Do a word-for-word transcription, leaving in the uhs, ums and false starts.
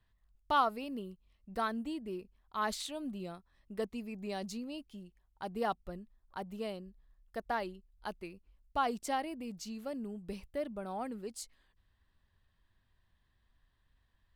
ਭਾਵੇ ਨੇ ਗਾਂਧੀ ਦੇ ਆਸ਼ਰਮ ਦੀਆਂ ਗਤੀਵਿਧੀਆਂ ਜਿਵੇਂ ਕਿ ਅਧਿਆਪਨ, ਅਧਿਐਨ, ਕਤਾਈ ਅਤੇ ਭਾਈਚਾਰੇ ਦੇ ਜੀਵਨ ਨੂੰ ਬਿਹਤਰ ਬਣਾਉਣ ਵਿੱਚ